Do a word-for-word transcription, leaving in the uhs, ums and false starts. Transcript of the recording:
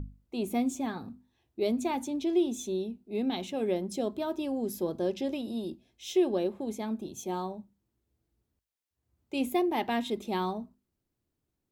第三项，原价金之利息与买受人就标的物所得之利益视为互相抵消。第三百八十条，